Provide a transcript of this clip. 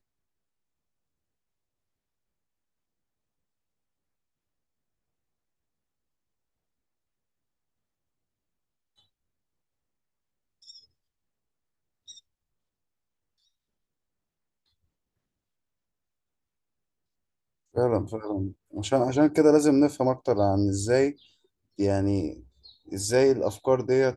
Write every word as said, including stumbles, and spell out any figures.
فعلا فعلا، عشان عشان كده لازم نفهم اكتر عن ازاي، يعني ازاي الافكار ديت